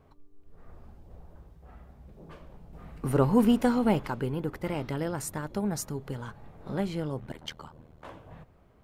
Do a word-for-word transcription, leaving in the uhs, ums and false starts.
V rohu výtahové kabiny, do které Dalila s tátou nastoupila, leželo brčko.